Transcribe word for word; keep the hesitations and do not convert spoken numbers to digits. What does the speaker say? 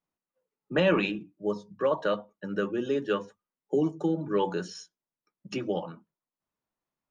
Mary was brought up in the village of Holcombe Regis, Devon.